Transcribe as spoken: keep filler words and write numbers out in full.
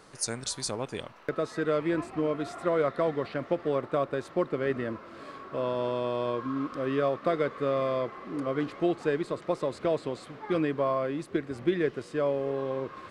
centrs visā Latvijā. Tas ir viens no visstraujāk augošiem popularitātei sporta veidiem. Jau tagad viņš pulcē visos pasaules kausos pilnībā izpirktas biļetes, jau